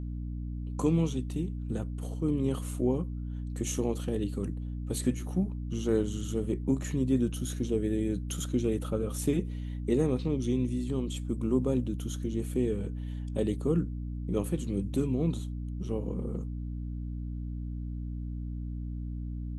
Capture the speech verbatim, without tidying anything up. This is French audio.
comment j'étais la première fois que je suis rentré à l'école. Parce que du coup, je j'avais aucune idée de tout ce que j'avais tout ce que j'allais traverser et là, maintenant que j'ai une vision un petit peu globale de tout ce que j'ai fait, heu, à l'école et ben, en fait, je me demande, genre, heu